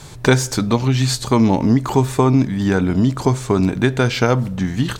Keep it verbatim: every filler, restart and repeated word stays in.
Test d'enregistrement microphone via le microphone détachable du Virtual.